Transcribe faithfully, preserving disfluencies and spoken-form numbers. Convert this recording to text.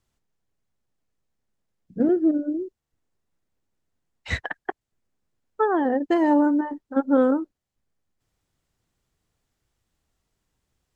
Uhum. Ah, é dela, né? Uhum.